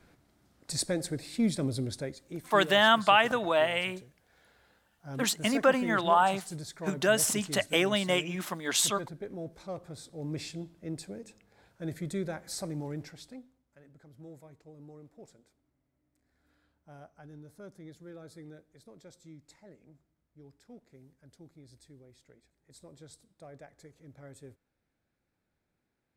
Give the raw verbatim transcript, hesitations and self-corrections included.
dispense with huge numbers of mistakes. For them, by the way, Um, there's the anybody in your life who does seek to alienate you from your circle. Put a bit more purpose or mission into it. And if you do that, it's something more interesting and it becomes more vital and more important. Uh, and then the third thing is realizing that it's not just you telling, you're talking, and talking is a two-way street. It's not just didactic, imperative.